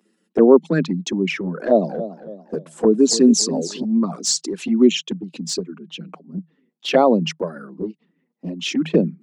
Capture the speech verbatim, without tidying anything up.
There were plenty to assure L that for this insult he must, if he wished to be considered a gentleman, challenge Brierly and shoot him